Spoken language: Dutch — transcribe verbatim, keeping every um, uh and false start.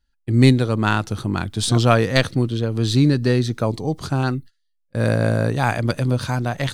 in mindere mate gemaakt. Dus dan ja. zou je echt moeten zeggen, we zien het deze kant op gaan. Uh, ja, en we, en we gaan daar echt